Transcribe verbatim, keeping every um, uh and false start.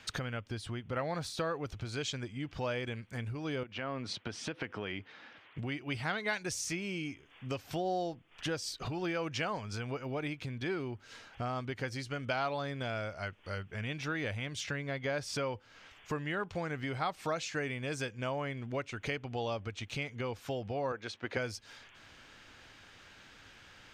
It's coming up this week, but I want to start with the position that you played and, and Julio Jones specifically. We we haven't gotten to see the full just Julio Jones and w- what he can do um, because he's been battling a, a, an injury, a hamstring, I guess. So from your point of view, how frustrating is it knowing what you're capable of, but you can't go full bore just because